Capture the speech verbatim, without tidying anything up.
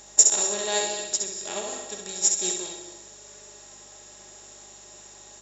I would like to I want to be stable.